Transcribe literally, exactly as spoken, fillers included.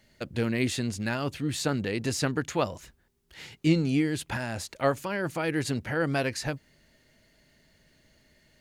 donations now through Sunday, December twelfth. In years past, our firefighters and paramedics have